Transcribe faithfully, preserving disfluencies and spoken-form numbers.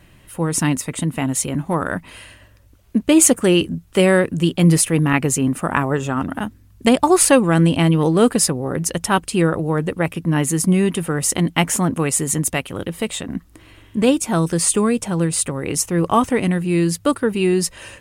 for science fiction, fantasy, and horror. Basically, they're the industry magazine for our genre. They also run the annual Locus Awards, a top-tier award that recognizes new, diverse, and excellent voices in speculative fiction. They tell the storyteller's stories through author interviews, book reviews,